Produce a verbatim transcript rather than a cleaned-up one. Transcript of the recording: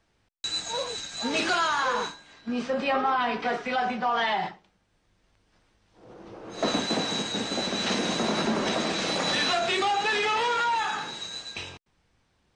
Nikola! Nisam ti ja majka, silazi dole!